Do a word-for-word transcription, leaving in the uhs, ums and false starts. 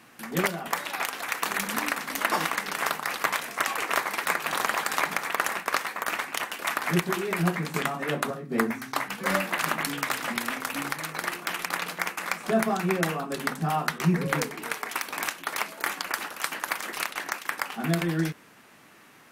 Give it up. Mister Ian Hutchinson on the upright bass. Stefan Hill on the guitar. He's a good. I'm never